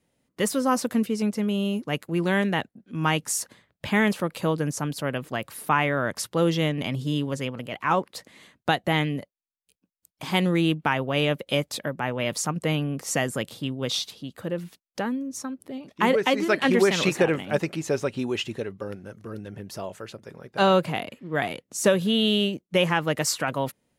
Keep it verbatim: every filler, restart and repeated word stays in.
This was also confusing to me. Like, we learned that Mike's parents were killed in some sort of like fire or explosion, and he was able to get out. But then Henry, by way of it or by way of something, says like he wished he could have done something. He I, was, I didn't like, understand he wished what was he could happening. have. I think he says like he wished he could have burned them, burned them himself or something like that. Okay, right. So he, they have like a struggle.